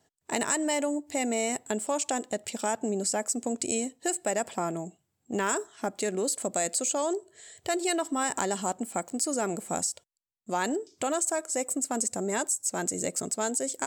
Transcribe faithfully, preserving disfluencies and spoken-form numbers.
Eine Anmeldung per Mail an vorstand at piraten Bindestrich sachsen Punkt de hilft bei der Planung. Na, habt ihr Lust vorbeizuschauen? Dann hier nochmal alle harten Fakten zusammengefasst. Wann? Donnerstag, sechsundzwanzigster März zweitausendsechsundzwanzig